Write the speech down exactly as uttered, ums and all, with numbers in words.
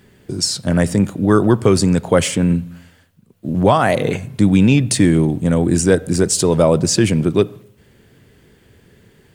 And I think we're we're posing the question, why do we need to? You know, is that is that still a valid decision? But let,